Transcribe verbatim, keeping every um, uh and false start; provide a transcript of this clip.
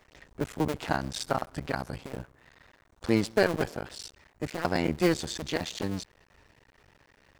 before we can start to gather here. Please bear with us. If you have any ideas or suggestions,